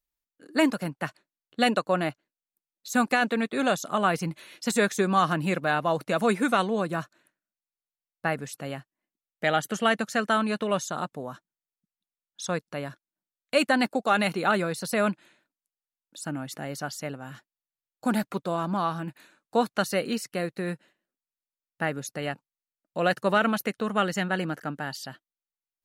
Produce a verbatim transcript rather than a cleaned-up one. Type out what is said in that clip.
Lentokenttä. Lentokone. Se on kääntynyt ylös alaisin. Se syöksyy maahan hirveää vauhtia. Voi hyvä luoja. Päivystäjä. Pelastuslaitokselta on jo tulossa apua. Soittaja. Ei tänne kukaan ehdi ajoissa. Se on... Sanoista ei saa selvää. Kone putoaa maahan. Kohta se iskeytyy. Päivystäjä. Oletko varmasti turvallisen välimatkan päässä?